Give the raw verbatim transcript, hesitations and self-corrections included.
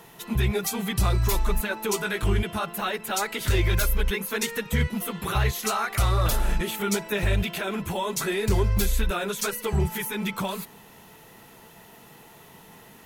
Dinge zu wie Punkrock-Konzerte oder der grüne Parteitag. Ich regel das mit links, wenn ich den Typen zum Preis schlag. ah, Ich will mit der Handycam einen Porn drehen und mische deine Schwester Roofies in die Korn.